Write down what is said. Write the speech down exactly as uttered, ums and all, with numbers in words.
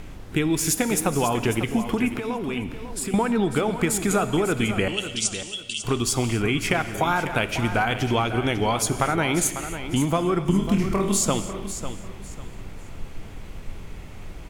pelo Sistema Estadual de Agricultura e pela U E M. Simone Lugão, pesquisadora do I B E. Produção de leite é a quarta atividade do agronegócio paranaense em valor bruto de produção.